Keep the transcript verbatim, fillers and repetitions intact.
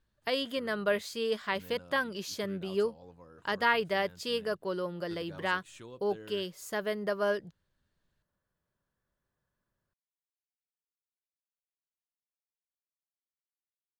ꯑꯩꯒꯤ ꯅꯝꯕꯔꯁꯤ ꯍꯥꯏꯐꯦꯠꯇꯪ ꯏꯁꯟꯕꯤꯌꯨ, ꯑꯗꯥꯏꯗ ꯆꯦꯒ ꯀꯣꯂꯣꯝꯒ ꯂꯩꯕ꯭ꯔꯥ? Okay seven double